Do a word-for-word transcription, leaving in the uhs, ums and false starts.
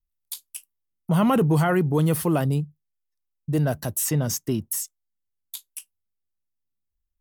Muhammadu Buhari bụ onye Fulani dị na Katsina steeti.